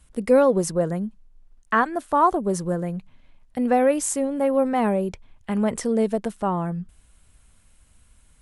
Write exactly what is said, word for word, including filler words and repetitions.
The girl was willing, and the father was willing, and very soon they were married and went to live at the farm.